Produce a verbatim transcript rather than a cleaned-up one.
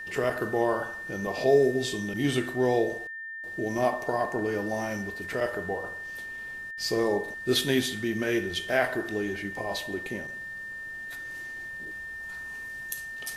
The tracker bar and the holes and the music roll will not properly align with the tracker bar. So this needs to be made as accurately as you possibly can.